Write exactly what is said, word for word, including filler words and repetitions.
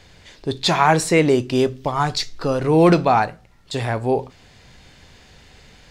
तो चार से लेके पाँच करोड़ बार जो है वो